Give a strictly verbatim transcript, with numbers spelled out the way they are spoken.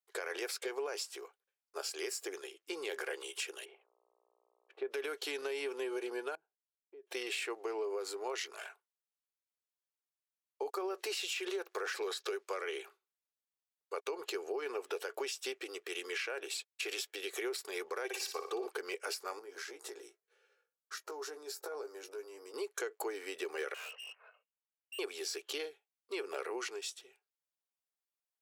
королевской властью, наследственной и неограниченной. В те далекие наивные времена это еще было возможно. Около тысячи лет прошло с той поры. Потомки воинов до такой степени перемешались через перекрестные браки с потомками основных жителей, что уже не стало между ними никакой видимой разницы. Ни в языке, ни в наружности.